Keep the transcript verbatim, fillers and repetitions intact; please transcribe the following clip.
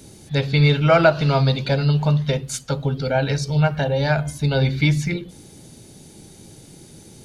Definir lo latinoamericano en un contexto cultural es una tarea si no difícil,